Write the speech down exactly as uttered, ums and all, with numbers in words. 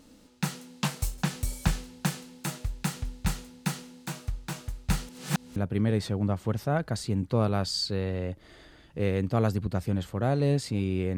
La primera y segunda fuerza casi en todas las, eh, eh, en todas las diputaciones forales y en